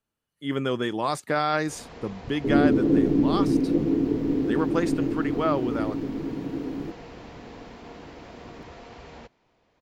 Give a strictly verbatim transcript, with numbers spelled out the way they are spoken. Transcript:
even though they lost guys, the big guy that they lost, they replaced him pretty well with Alec.